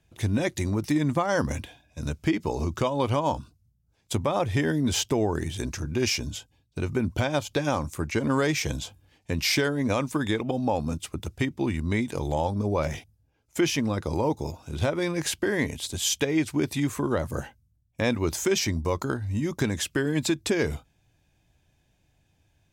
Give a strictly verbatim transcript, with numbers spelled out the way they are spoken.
connecting with the environment and the people who call it home. It's about hearing the stories and traditions that have been passed down for generations and sharing unforgettable moments with the people you meet along the way. Fishing like a local is having an experience that stays with you forever. And with Fishing Booker, you can experience it too.